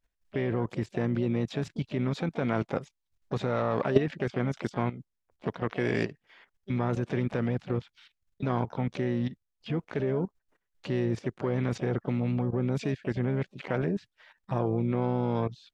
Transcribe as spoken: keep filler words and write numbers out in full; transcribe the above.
pero pero que que estén estén bien bien hechas hechas y y que que no no sean sean tan tan altas. altas. O sea, hay edificaciones que son, yo creo que de más de treinta metros. No, con que yo creo que se pueden hacer como muy buenas edificaciones verticales a unos